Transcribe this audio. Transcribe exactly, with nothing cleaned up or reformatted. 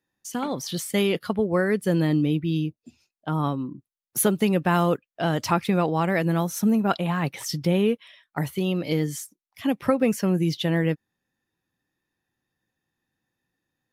selves. Just say a couple words, and then maybe um, something about, uh, talk to me about water, and then also something about A I. Because today our theme is kind of probing some of these generative